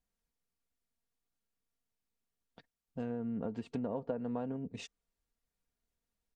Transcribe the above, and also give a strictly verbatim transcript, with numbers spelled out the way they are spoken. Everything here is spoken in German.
Ähm, also ich bin da auch deiner Meinung. Ich